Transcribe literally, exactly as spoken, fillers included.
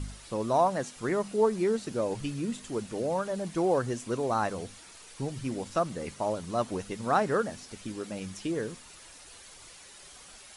So long as three or four years ago he used to adorn and adore his little idol, whom he will someday fall in love with in right earnest if he remains here.